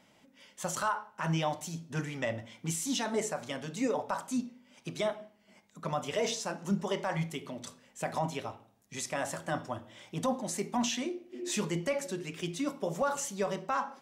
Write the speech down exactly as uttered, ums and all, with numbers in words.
ça sera anéanti de lui-même. Mais si jamais ça vient de Dieu, en partie, eh bien, comment dirais-je, vous ne pourrez pas lutter contre. Ça grandira jusqu'à un certain point. Et donc on s'est penché sur des textes de l'Écriture pour voir s'il n'y aurait pas